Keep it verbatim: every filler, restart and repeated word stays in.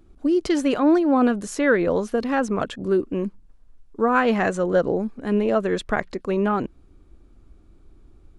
Wheat is the only one of the cereals that has much gluten. Rye has a little, and the others practically none.